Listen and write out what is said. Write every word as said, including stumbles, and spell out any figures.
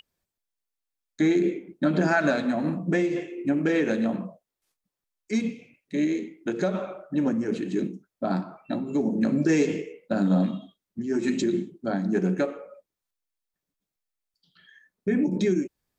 cái nhóm thứ hai là nhóm B. Nhóm B là nhóm ít cái đợt cấp nhưng mà nhiều triệu chứng, và nhóm cuối cùng nhóm D là nhóm nhiều triệu chứng và nhiều đợt cấp. Với mục tiêu